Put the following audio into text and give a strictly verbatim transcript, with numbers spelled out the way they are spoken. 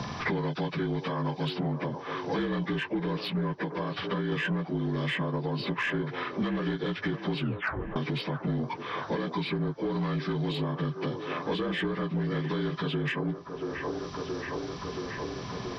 Tora patriótának azt mondta, a jelentős kudarc miatt a párt teljes megújulására van szükség, nem elég egy-két pozíciót változtatniuk. A legköszönőbb kormányfő hozzátette, az első eredmény egy beérkezés a